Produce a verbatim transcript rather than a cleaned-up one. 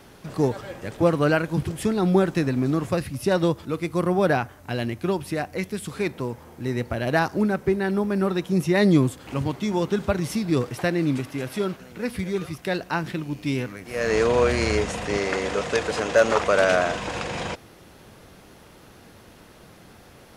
De acuerdo a la reconstrucción, la muerte del menor fue asfixiado, lo que corrobora a la necropsia. Este sujeto le deparará una pena no menor de quince años. Los motivos del parricidio están en investigación, refirió el fiscal Ángel Gutiérrez. El día de hoy este, lo estoy presentando para